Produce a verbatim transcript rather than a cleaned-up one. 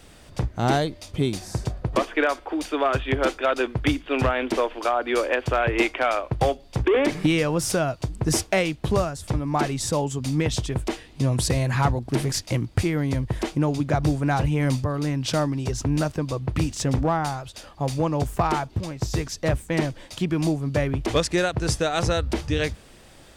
Alright, peace. Was geht ab, Kusewasch? Ihr hört gerade Beats and Rhymes auf Radio S A E K. Oh, big? Yeah, what's up? This is A Plus from the Mighty Souls of Mischief. You know what I'm saying? Hieroglyphics Imperium. You know what we got moving out here in Berlin, Germany? It's nothing but beats and rhymes on one oh five point six F M. Keep it moving, baby. Was geht ab? Das ist der Azad direkt